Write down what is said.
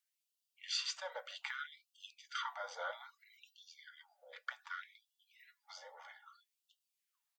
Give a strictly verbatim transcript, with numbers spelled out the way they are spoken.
Le système apical est tétrabasal, uni-axial, les pétales linéaires et ouverts.